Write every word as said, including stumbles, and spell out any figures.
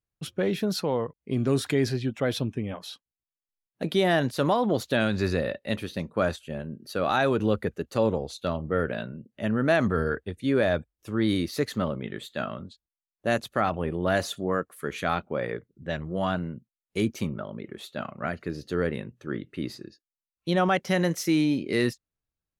patients, or in those cases, you try something else? Again, so multiple stones is an interesting question. So I would look at the total stone burden. And remember, if you have three six millimeter stones, that's probably less work for Shockwave than one eighteen millimeter stone, right? Because it's already in three pieces. You know, my tendency is